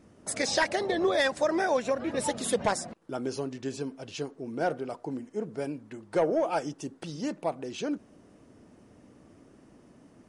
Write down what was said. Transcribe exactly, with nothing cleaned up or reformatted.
Parce que chacun de nous est informé aujourd'hui de ce qui se passe. La maison du deuxième adjoint au maire de la commune urbaine de Gao a été pillée par des jeunes.